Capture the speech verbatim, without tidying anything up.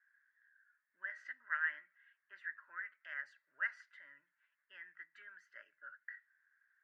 Weston Ryan is recorded as Westoon in the Domesday Book.